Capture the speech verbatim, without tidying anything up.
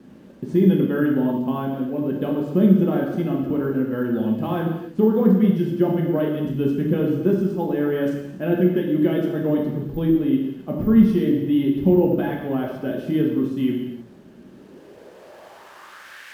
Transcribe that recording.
seen in a very long time, and one of the dumbest things that I have seen on Twitter in a very long time. So we're going to be just jumping right into this because this is hilarious, and I think that you guys are going to completely appreciate the total backlash that she has received.